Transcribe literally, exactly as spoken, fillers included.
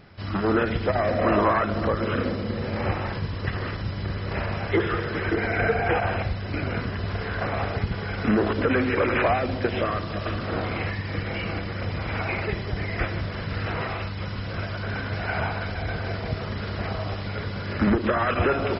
منزع عنبر مختلف الفاظ کے ساتھ متعدد